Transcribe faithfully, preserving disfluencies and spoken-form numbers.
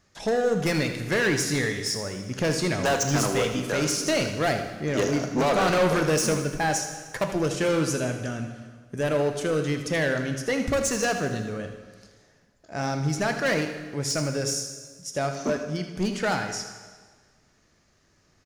whole gimmick very seriously because, you know, that's he's babyface Sting, right? You know, yeah, we've, we've gone it. over this over the past couple of shows that I've done with that old Trilogy of Terror. I mean, Sting puts his effort into it. Um, he's not great with some of this stuff, but he he tries.